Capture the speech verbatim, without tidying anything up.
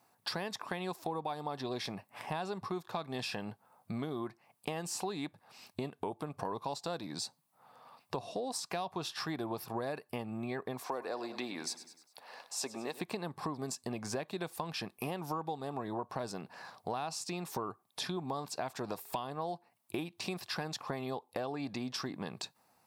Transcranial photobiomodulation has improved cognition, mood, and sleep in open protocol studies. The whole scalp was treated with red and near-infrared L E Ds. Significant improvements in executive function and verbal memory were present, lasting for two months after the final eighteenth transcranial L E D treatment.